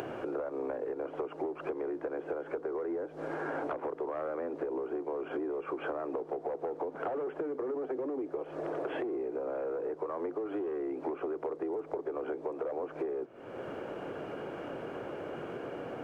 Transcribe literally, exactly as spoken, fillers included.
Vendrán en estos clubes que militen en estas categorías. Afortunadamente los hemos ido subsanando poco a poco. ¿Habla usted de problemas económicos? Sí, de, económicos e incluso deportivos, porque nos encontramos que